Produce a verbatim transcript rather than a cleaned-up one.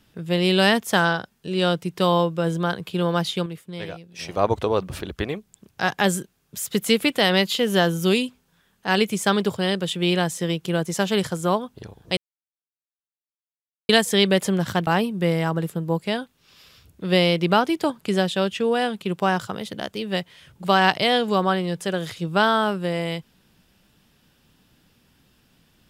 ולי לא יצא להיות איתו בזמן, כאילו ממש יום לפני. רגע, שבעה באוקטובר את בפיליפינים? אז ספציפית, האמת שזה הזוי. היה לי טיסה מתוכננת בשביעי לעשירי, כאילו הטיסה שלי חזור. בשביעי לעשירי בעצם נחת ביי, בארבע לפנות בוקר, ודיברתי איתו, כי זה השעות שהוא ער, כאילו פה היה חמש לדעתי, והוא כבר היה ער, והוא אמר לי, אני יוצא לרכיבה, ו...